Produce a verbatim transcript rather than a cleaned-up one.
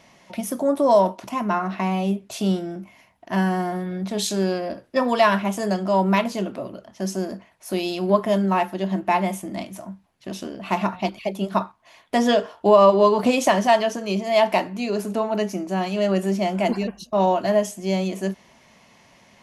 平时工作不太忙，还挺，嗯，就是任务量还是能够 manageable 的，就是属于 work and life 就很 balance 那一种，就是还好，还还挺好。但是我我我可以想象，就是你现在要赶 due 是多么的紧张，因为我之前赶 due 的时候那段时间也是